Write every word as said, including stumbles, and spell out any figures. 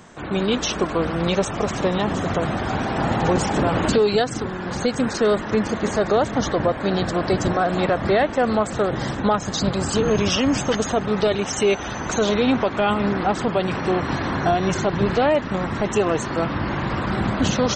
Отменить, чтобы не распространяться так быстро. Все, я с, с этим все, в принципе, согласна, чтобы отменить вот эти мероприятия, масса, масочный режим, чтобы соблюдали все. К сожалению, пока особо никто не соблюдает, но хотелось бы еще